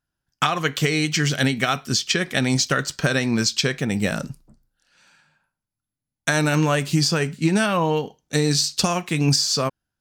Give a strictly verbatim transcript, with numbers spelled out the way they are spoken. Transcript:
out of a cage, or, and he got this chick, and he starts petting this chicken again. And I'm like, he's like, you know, he's talking some